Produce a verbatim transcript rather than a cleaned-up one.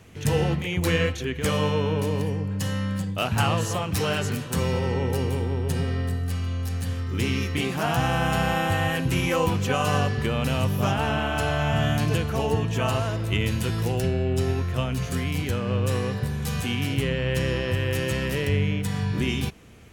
Told me where to go, a house on Pleasant Road. Leave behind the old job, gonna find a cold job in the cold country of P A. Leave